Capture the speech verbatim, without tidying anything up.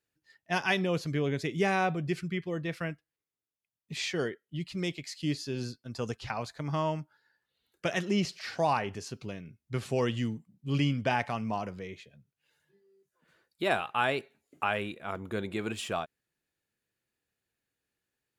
And I know some people are going to say, yeah, but different people are different. Sure, you can make excuses until the cows come home, but at least try discipline before you lean back on motivation. Yeah, I, I, I'm going to give it a shot.